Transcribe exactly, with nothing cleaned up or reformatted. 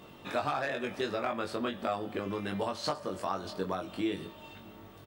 कहा है, अगरचे ज़रा मैं समझता हूँ कि उन्होंने बहुत सख्त अल्फाज इस्तेमाल किए हैं।